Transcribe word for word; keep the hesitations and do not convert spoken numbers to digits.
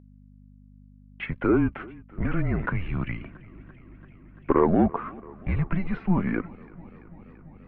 Читает Мироненко Юрий. Пролог или предисловие?